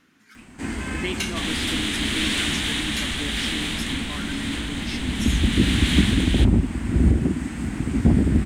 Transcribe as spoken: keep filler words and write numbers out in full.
The dating of the students is based on studies of their shapes and ornamentations.